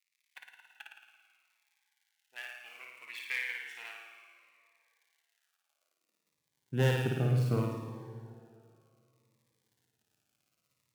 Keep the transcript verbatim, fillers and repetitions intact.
اوروبا مش فاكر بصراحه. لعب في الدوري السعودي.